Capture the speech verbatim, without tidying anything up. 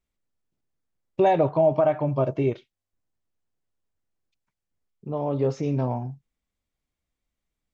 Claro, como para compartir. No, yo sí no.